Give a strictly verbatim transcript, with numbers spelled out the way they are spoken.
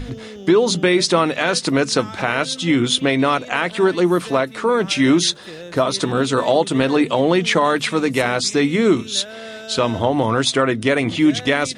Bills based on estimates of past use may not accurately reflect current use. Customers are ultimately only charged for the gas they use. Some homeowners started getting huge gas